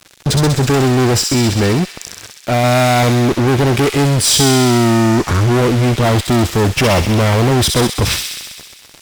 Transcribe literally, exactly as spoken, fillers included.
gentlemen for joining me this evening. Um, we're going to get into what you guys do for a job. Now, I know we spoke before.